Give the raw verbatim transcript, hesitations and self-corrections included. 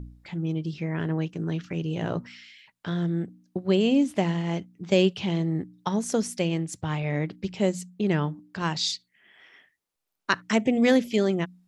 community here on Awaken Life Radio, um, ways that they can also stay inspired because, you know, gosh, I, I've been really feeling that